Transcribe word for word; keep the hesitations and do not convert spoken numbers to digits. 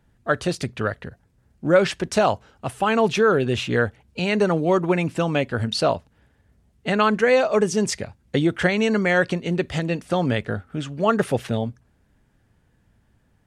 Artistic Director. Rosh Patel, a final juror this year and an award-winning filmmaker himself. And Andrea Odzinska, a Ukrainian-American independent filmmaker whose wonderful film